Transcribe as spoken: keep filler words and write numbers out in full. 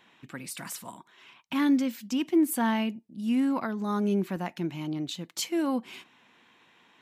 pretty stressful. And if deep inside you are longing for that companionship too,